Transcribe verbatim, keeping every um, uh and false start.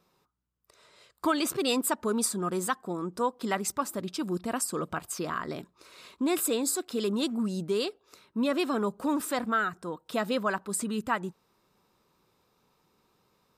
Con l'esperienza poi mi sono resa conto che la risposta ricevuta era solo parziale, nel senso che le mie guide mi avevano confermato che avevo la possibilità di